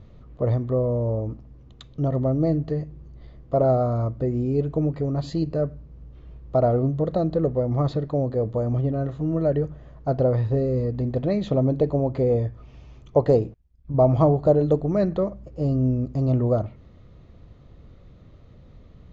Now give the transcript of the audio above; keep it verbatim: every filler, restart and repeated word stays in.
Por ejemplo, normalmente para pedir como que una cita para algo importante lo podemos hacer como que podemos llenar el formulario a través de, de internet y solamente como que, ok, vamos a buscar el documento en, en el lugar.